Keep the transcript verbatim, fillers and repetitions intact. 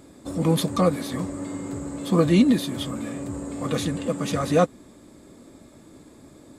心の底からですよ。それでいいんですよ。それで私やっぱ幸せや。